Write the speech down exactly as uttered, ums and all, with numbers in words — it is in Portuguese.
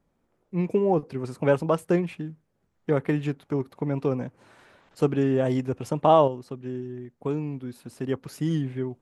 um com o outro, e vocês conversam bastante, eu acredito, pelo que tu comentou, né? Sobre a ida para São Paulo, sobre quando isso seria possível,